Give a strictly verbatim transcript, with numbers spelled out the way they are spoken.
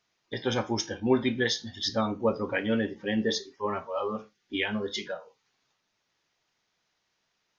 Estos ajustes múltiples necesitaban cuatro cañones diferentes y fueron apodados "piano de Chicago".